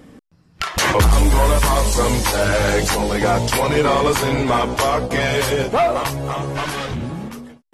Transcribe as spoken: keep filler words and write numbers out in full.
I'm gonna pop some tags. Only got twenty dollars in my pocket. I'm, I'm, I'm